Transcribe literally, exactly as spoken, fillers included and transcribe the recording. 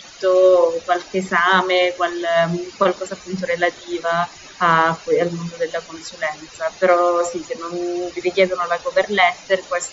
qualche esame, qual, qualcosa appunto relativa a, al mondo della consulenza, però sì, se non vi richiedono la cover letter, questo